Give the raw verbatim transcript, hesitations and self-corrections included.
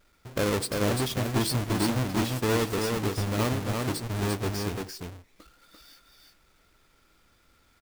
Bei australischen Flüssen gelegentlich vor, dass sie das Namen des Meeres wechseln.